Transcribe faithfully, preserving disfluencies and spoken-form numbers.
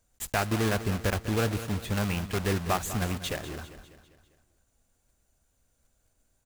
Stabile la temperatura di funzionamento del bus navicella.